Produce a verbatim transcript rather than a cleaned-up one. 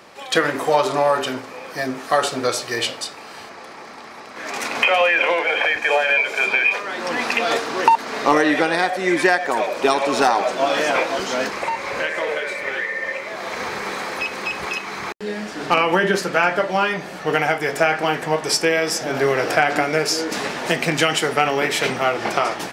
determining cause and origin in arson investigations. Charlie is moving the safety line into position. All right, you're going to have to use echo. Delta's out. Oh, yeah, that's right. Echo has three. Uh, we're just a backup line. We're going to have the attack line come up the stairs and do an attack on this in conjunction with ventilation out of the top.